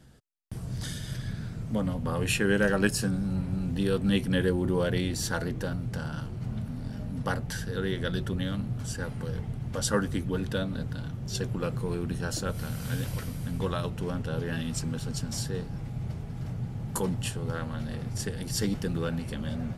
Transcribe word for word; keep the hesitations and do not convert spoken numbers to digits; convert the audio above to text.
Bueno, ba, hoxe bera galdetzen diot nik nire buruari sarritan, eta bart hori galdetu nion, zer, basauritik bueltan, eta sekulako eurik jaza, eta engola autuan, eta hori nintzen bezatzen ze kontxo dara, ze egiten dudan nik hemen.